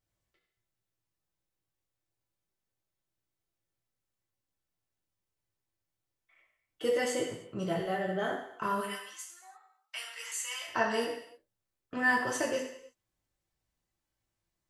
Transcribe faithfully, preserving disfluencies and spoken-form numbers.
¿Qué otra se Mira, la verdad, ahora mismo empecé a ver una cosa que